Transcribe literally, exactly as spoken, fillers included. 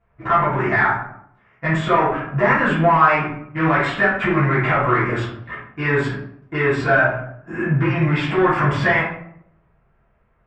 You probably have. And so that is why, you know, like step two in recovery is is is uh, being restored from sin.